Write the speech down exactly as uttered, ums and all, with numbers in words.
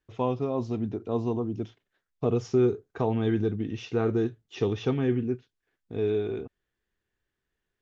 Refahı azalabilir, azalabilir. Parası kalmayabilir, bir işlerde çalışamayabilir.